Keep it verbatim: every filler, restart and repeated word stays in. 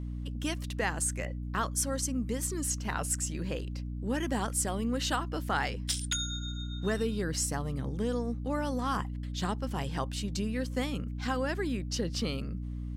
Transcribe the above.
Gift Basket, outsourcing business tasks you hate. What about selling with Shopify? Whether you're selling a little or a lot, Shopify helps you do your thing, however you cha-ching.